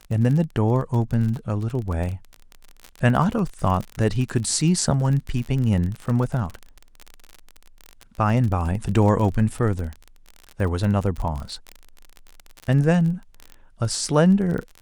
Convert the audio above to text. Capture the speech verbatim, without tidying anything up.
and then the door opened a little way, and Otto thought that he could see someone peeping in from without. By and by the door opened further. There was another pause. And then a slender,